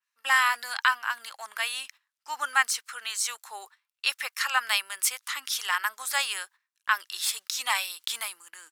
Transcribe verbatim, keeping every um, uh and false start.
ब्लानो आं आंनि अनगायै गुबुन मानसिफोरनि जिउखौ एफेक्ट खालामनाय मोनसे थांखि लानांगौ जायो, आं एसे गिनाय गिनाय मोनो।